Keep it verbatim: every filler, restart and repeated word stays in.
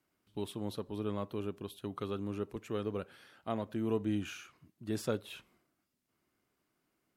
spôsobom sa pozrieť na to, že proste ukázať mu, že počúvaj, dobre, áno, ty urobíš desať